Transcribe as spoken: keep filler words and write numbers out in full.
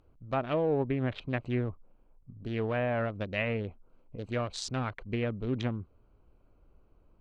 But oh, Beamish nephew, beware of the day, if your snark be a boojum.